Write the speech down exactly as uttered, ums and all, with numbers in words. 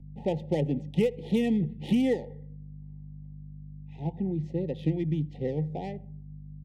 manifest presence. Get him here. How can we say that? Shouldn't we be terrified?